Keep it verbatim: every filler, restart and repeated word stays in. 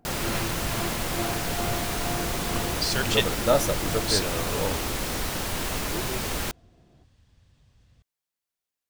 Search it. Да, so,